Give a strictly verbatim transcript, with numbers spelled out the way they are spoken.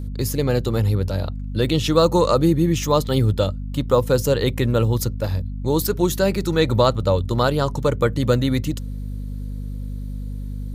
इसलिए मैंने तुम्हें नहीं बताया। लेकिन शिवा को अभी भी विश्वास नहीं होता कि प्रोफेसर एक क्रिमिनल हो सकता है। वो उससे पूछता है कि तुम एक बात बताओ, तुम्हारी आंखों पर पट्टी बंधी हुई थी